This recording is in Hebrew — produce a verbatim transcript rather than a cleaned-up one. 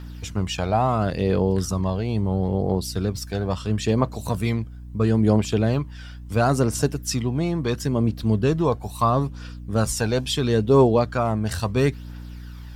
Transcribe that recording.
יש ממשלה או זמרים או סלבס כאלה ואחרים שהם הכוכבים ביום יום שלהם, ואז על סט הצילומים בעצם המתמודד הוא הכוכב והסלב שלידו הוא רק המחבק